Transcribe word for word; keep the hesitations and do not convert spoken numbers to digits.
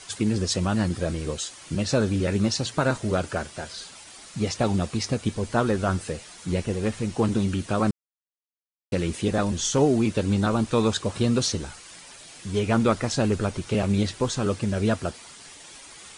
Fines de semana entre amigos, mesa de billar y mesas para jugar cartas. Y hasta una pista tipo table dance, ya que de vez en cuando invitaban que le hiciera un show y terminaban todos cogiéndosela. Llegando a casa le platiqué a mi esposa lo que me había platicado.